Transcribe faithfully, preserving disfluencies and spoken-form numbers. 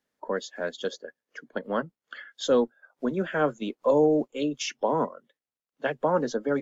of course, has just a two point one. So when you have the O H bond, that bond is a very